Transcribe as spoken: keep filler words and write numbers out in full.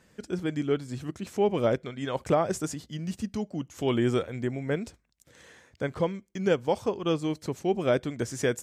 ist, wenn die Leute sich wirklich vorbereiten und ihnen auch klar ist, dass ich ihnen nicht die Doku vorlese in dem Moment, dann kommen in der Woche oder so zur Vorbereitung, das ist ja jetzt